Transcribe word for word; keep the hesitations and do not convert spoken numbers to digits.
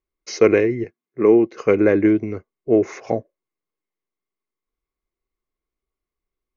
soleil, l'autre la lune, au front.